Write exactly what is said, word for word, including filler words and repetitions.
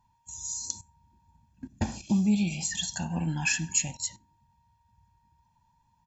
убери весь разговор в нашем чате.